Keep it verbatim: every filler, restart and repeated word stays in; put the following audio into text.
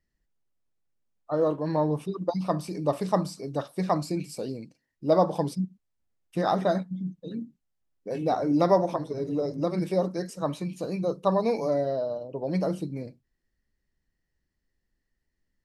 ايوه، ما هو في أربعين خمسين، ده في خمس ده في خمسين تسعين. اللاب ابو خمسين، في عارف يعني إيه خمسين تسعين؟ لا، اللاب ابو خمسين، اللاب اللي فيه ار تي اكس خمسين تسعين ده ثمنه آه أربعمية الف جنيه.